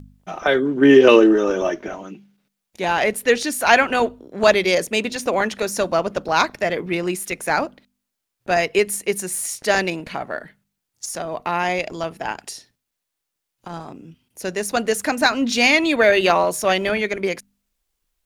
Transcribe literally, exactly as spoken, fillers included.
I really, really like that one. Yeah, it's there's just I don't know what it is. Maybe just the orange goes so well with the black that it really sticks out. But it's it's a stunning cover. So I love that. Um, so this one, this comes out in January, y'all. So I know you're going to be excited.